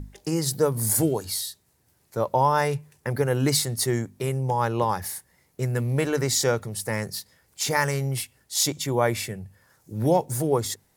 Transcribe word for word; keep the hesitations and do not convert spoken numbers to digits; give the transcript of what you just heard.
is the voice that I am going to listen to in my life in the middle of this circumstance, challenge, situation? What voice